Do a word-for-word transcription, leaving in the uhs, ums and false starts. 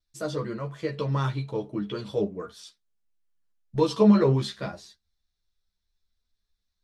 sobre un objeto mágico oculto en Hogwarts. ¿Vos cómo lo buscas?